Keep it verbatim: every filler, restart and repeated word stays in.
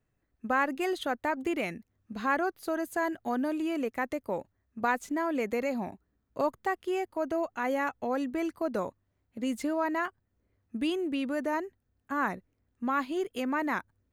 ᱵᱟᱨᱜᱮᱞ ᱥᱚᱛᱟᱵᱫᱤ ᱨᱮᱱ ᱵᱷᱟᱨᱚᱛ ᱥᱚᱨᱮᱥᱟᱱ ᱚᱱᱚᱞᱤᱭᱟᱹ ᱞᱮᱠᱟᱛᱮᱠᱚ ᱵᱟᱪᱷᱱᱟᱣ ᱞᱮᱫᱮ ᱨᱮᱦᱚᱸ, ᱚᱠᱛᱟᱠᱤᱭᱟᱹ ᱠᱚᱫᱚ ᱟᱭᱟᱜ ᱚᱞᱵᱮᱞ ᱠᱚᱫᱚ ᱨᱤᱡᱷᱟᱹᱣᱟᱱᱟᱜ, ᱵᱤᱱ ᱵᱤᱵᱟᱹᱫᱟᱱ ᱟᱨ ᱢᱟᱹᱦᱤᱨ ᱮᱢᱟᱱᱟᱜ